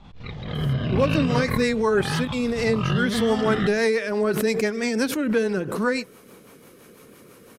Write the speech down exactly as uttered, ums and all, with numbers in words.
It wasn't like they were sitting in Jerusalem one day and was thinking, man, this would have been a great